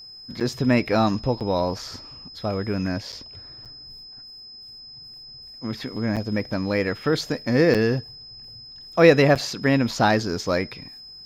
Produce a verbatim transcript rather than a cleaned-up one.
just to make um Pokeballs. That's why we're doing this. We're, we're gonna have to make them later. First thing, uh, oh yeah, they have random sizes. Like